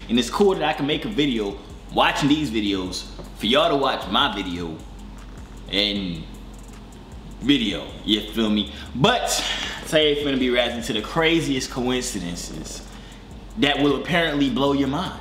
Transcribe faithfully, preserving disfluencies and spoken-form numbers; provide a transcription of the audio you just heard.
And it's cool that I can make a video watching these videos for y'all to watch my video and video, you feel me? But today it's gonna be reacting to the craziest coincidences that will apparently blow your mind.